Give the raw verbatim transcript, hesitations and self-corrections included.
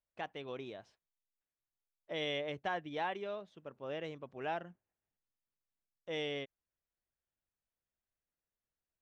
categorías. Eh, está diario, superpoderes, impopular. eh,